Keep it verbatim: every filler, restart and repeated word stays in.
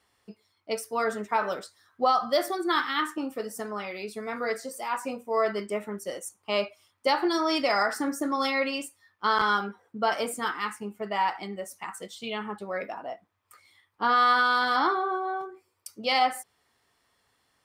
explorers and travelers. Well, this one's not asking for the similarities. Remember, it's just asking for the differences, okay? Definitely there are some similarities, um, but it's not asking for that in this passage, so you don't have to worry about it. Uh, yes.